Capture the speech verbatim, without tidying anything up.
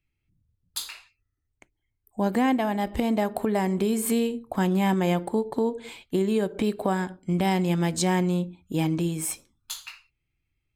Waganda wanapenda kula ndizi kwa nyama ya kuku iliyopikwa ndani ya majani ya ndizi.